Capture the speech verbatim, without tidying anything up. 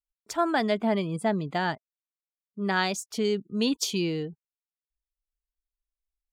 처음 만날 때 하는 인사입니다. Nice to meet you.